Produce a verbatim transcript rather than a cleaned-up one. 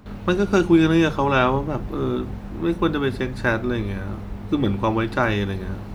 มันก็เคยคุยกันเรื่องกับเขาแล้วว่าแบบเออไม่ควรจะไปเช็คแชทอะไรเงี้ยคือเหมือนความไว้ใจอะไรเงี้ย